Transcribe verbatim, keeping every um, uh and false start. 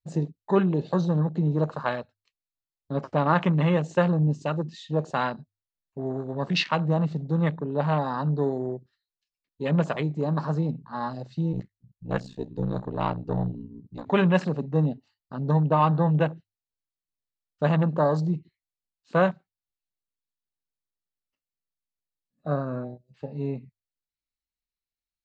تنسي كل الحزن اللي ممكن ييجي لك في حياتك، أنا أقتنع معاك إن هي السهل إن السعادة تشتري لك سعادة، وما فيش حد يعني في الدنيا كلّها عنده يا إمّا سعيد يا إمّا حزين، آآ في ناس في الدنيا كلّها عندهم يعني كل الناس اللي في الدنيا عندهم ده وعندهم ده، فاهم أنت قصدي؟ ف آآ فإيه